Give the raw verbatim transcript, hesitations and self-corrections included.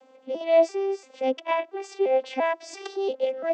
Meters, thick atmosphere traps heat in